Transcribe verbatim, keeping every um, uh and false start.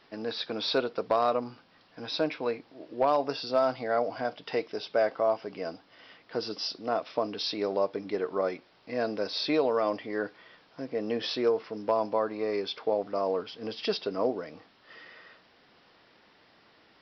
and this is going to sit at the bottom, and essentially while this is on here I won't have to take this back off again, because it's not fun to seal up and get it right. And the seal around here, I think a new seal from Bombardier is twelve dollars, and it's just an O-ring.